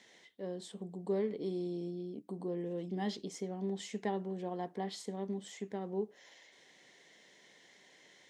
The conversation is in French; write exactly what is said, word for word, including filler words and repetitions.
heu, sur Google et Google, heu, Images et c'est vraiment super beau. Genre la plage, c'est vraiment super beau.